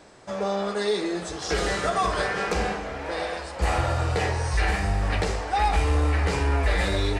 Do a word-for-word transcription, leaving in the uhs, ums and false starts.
Money is a shame. Come on, man.